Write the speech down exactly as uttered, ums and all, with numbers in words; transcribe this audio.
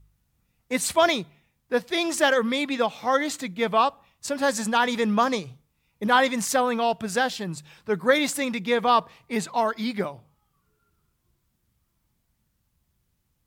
It's funny, the things that are maybe the hardest to give up sometimes is not even money and not even selling all possessions. The greatest thing to give up is our ego.